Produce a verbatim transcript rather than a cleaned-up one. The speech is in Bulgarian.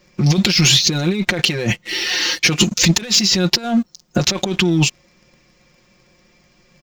вътрешностите, нали, как и да е. Защото в интерес истината, а това, което